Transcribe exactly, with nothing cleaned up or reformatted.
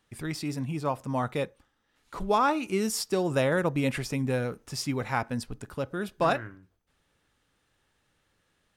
three season, he's off the market. Kawhi is still there. It'll be interesting to to see what happens with the Clippers, but mm.